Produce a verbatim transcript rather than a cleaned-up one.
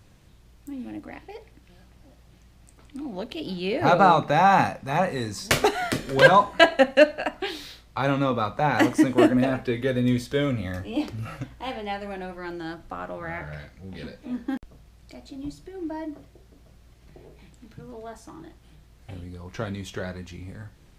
Oh, you want to grab it? Oh, look at you. How about that? That is, well, I don't know about that. Looks like we're going to have to get a new spoon here. Yeah. I have another one over on the bottle rack. All right, we'll get it. Got your new spoon, bud. Put a little less on it. There we go. We'll try a new strategy here.